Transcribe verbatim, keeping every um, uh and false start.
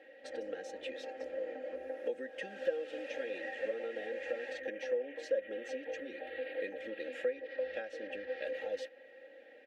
Boston, Massachusetts. Over two thousand trains run on Amtrak's controlled segments each week, including freight, passenger, and high-speed.